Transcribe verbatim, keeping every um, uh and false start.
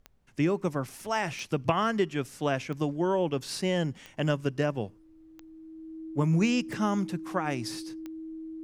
The yoke of our flesh, the bondage of flesh, of the world, of sin, and of the devil. When we come to Christ,